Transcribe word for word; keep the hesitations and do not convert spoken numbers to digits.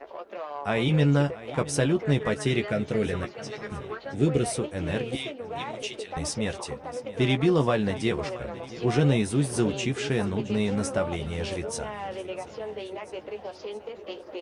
А именно, к абсолютной потере контроля над телом, выбросу энергии и мучительной смерти, перебила Вальна девушка, уже наизусть заучившая нудные наставления жреца.